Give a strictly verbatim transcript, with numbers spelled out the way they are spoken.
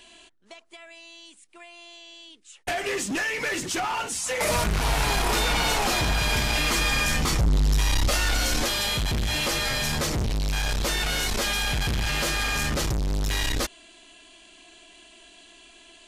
Victory Screech! And his name is John Cena!